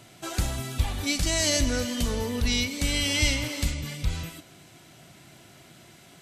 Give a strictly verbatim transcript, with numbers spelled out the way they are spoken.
이제는 우리